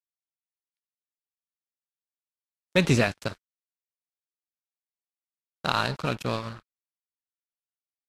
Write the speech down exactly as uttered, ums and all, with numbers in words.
ventisette. Dai, ancora giovane.